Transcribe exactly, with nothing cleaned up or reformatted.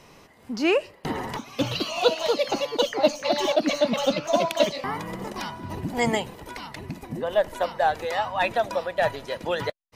जी नहीं नहीं गलत शब्द आ गया, आइटम को मिटा दीजिए, भूल जाए।